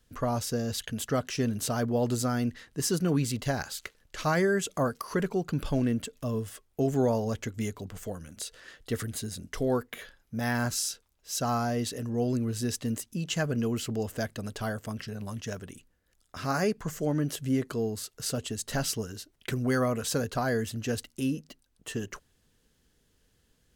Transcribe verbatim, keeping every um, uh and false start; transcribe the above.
process, construction, and sidewall design, this is no easy task. Tires are a critical component of overall electric vehicle performance. Differences in torque, mass, size, and rolling resistance each have a noticeable effect on the tire function and longevity. High-performance vehicles such as Teslas can wear out a set of tires in just eight to twelve